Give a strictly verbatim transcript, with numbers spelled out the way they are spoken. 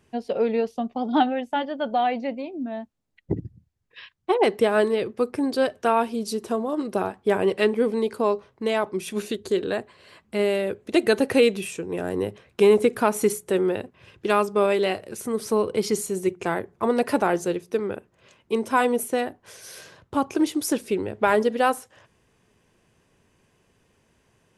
Yoksa ölüyorsun falan böyle. Sence de daha iyice değil mi? Evet, yani bakınca dahici tamam da yani Andrew Nicol ne yapmış bu fikirle? Ee, bir de Gattaca'yı düşün yani. Genetik kas sistemi, biraz böyle sınıfsal eşitsizlikler ama ne kadar zarif değil mi? In Time ise patlamış mısır filmi. Bence biraz